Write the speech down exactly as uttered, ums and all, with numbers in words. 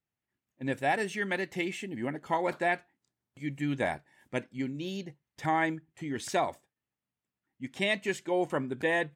And if that is your meditation, if you want to call it that, you do that. But you need time to yourself. You can't just go from the bed